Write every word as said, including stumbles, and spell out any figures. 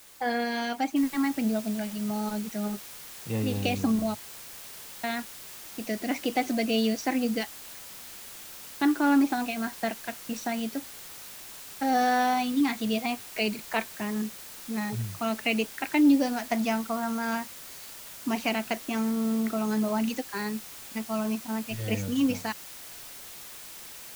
eee, apa sih namanya, penjual-penjual di mall gitu. Iya Jadi iya kayak iya. semua gitu, terus kita sebagai user juga kan kalau misalnya kayak Mastercard, Visa gitu, eee, ini nggak sih biasanya credit card kan. Nah, Mhm. kalau credit card kan juga nggak terjangkau sama masyarakat yang golongan bawah gitu kan. Nah, kalau misalnya kayak Iya Kris iya, ini betul. bisa